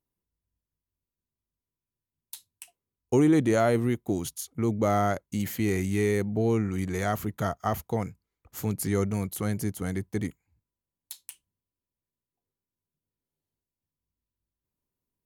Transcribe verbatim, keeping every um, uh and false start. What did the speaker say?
Orílẹ̀-èdè Ivory Coast ló gba ife ẹ̀yẹ bọ́ọ̀lù ilẹ̀ Áfíríkà AFCON fún ti ọdún twenty twenty-three.